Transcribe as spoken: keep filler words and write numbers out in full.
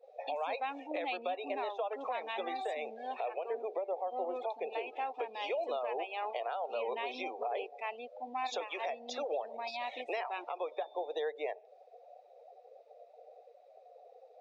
All right? Everybody in this auditorium is going to be saying, I wonder who Brother Harper was talking to. But you'll know, and I'll know it was you, right? So you had two warnings. Now, I'm going back over there again.